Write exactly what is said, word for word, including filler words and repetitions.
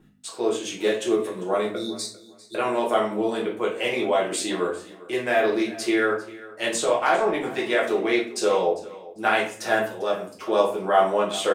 as close as you get to it from the running backs. I don't know if I'm willing to put any wide receiver in that elite tier. And so I don't even think you have to wait till ninth, tenth, eleventh, twelfth in round one to start